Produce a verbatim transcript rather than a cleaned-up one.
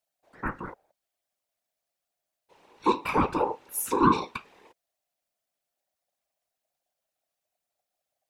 I couldn't sleep.